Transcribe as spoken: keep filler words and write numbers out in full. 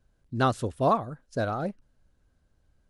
"Not so far," said I.